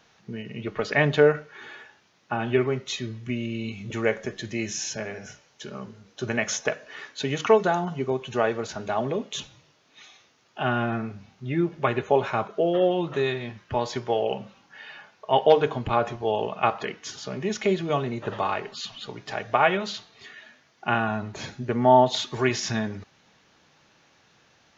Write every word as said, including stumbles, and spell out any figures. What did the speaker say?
You press enter, and you're going to be directed to this uh, to, um, to the next step. So you scroll down, you go to drivers and downloads, and you by default have all the possible all the compatible updates. So in this case, we only need the BIOS. So we type BIOS, and the most recent